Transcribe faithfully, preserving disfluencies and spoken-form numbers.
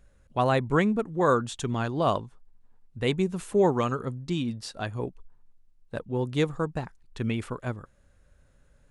While I bring but words to my love, they be the forerunner of deeds, I hope, that will give her back to me forever.